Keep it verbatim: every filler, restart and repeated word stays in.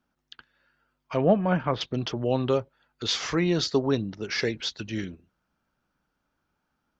I want my husband to wander as free as the wind that shapes the dune.